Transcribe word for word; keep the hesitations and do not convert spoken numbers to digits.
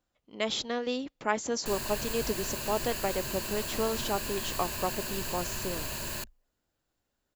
Nationally, prices will continue to be supported by the perpetual shortage of property for sale.